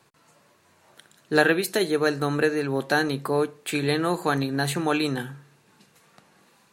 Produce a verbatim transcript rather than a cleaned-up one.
La revista lleva el nombre del botánico chileno Juan Ignacio Molina.